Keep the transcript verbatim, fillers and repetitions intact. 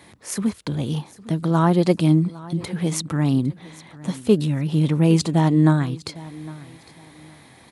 Swiftly there glided again into his brain the figure he had raised that night.